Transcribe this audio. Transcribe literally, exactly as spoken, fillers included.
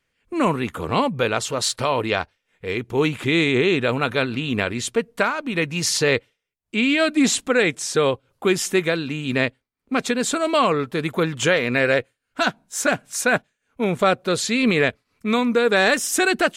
non riconobbe la sua storia e, poiché era una gallina rispettabile, disse: «Io disprezzo queste galline, ma ce ne sono molte di quel genere. Ah, sa, sa, un fatto simile non deve essere taciuto».